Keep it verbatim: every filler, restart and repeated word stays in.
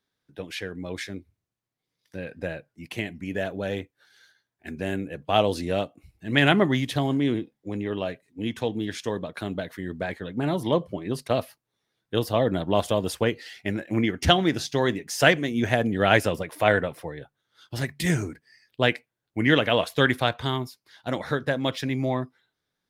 don't share emotion, that, that you can't be that way. And then it bottles you up. And man, I remember you telling me when you're like, when you told me your story about coming back from your back, you're like, man, that was a low point. It was tough. It was hard. And I've lost all this weight. And when you were telling me the story, the excitement you had in your eyes, I was like fired up for you. I was like, dude, like when you're like, I lost thirty-five pounds. I don't hurt that much anymore.